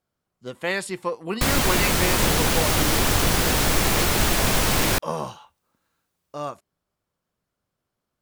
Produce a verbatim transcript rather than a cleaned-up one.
The fantasy foot when you're winning fantasy football. Ugh. Uh